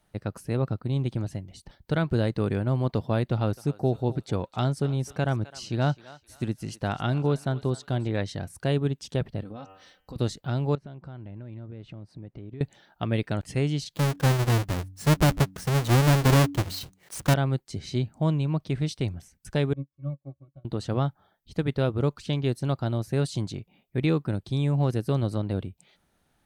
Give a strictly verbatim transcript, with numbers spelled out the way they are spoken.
正確性は確認できませんでした。トランプ大統領の元ホワイトハウス広報部長アンソニー・スカラムチ氏が設立した暗号資産投資管理会社スカイブリッジキャピタルは、今年暗号資産関連のイノベーションを進めているアメリカの政治資金管理団体スーパーパックスにじゅうまんドルを寄付し、スカラムッチ氏本人も寄付しています。スカイブリッジの広報担当者は、人々はブロックチェーン技術の可能性を信じ、より多くの金融包摂を望んでおり、